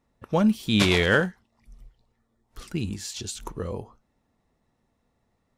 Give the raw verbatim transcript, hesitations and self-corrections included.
One here. Please just grow.